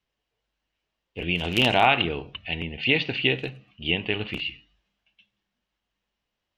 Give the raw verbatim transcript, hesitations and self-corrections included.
Der wie noch gjin radio en yn 'e fierste fjirte gjin telefyzje.